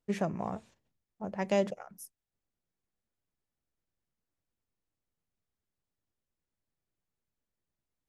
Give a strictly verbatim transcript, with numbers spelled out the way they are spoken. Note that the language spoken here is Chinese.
是什么，啊，大概这样子。